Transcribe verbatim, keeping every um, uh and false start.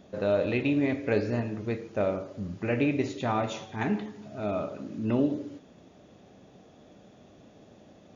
the lady may present with uh, bloody discharge and uh, no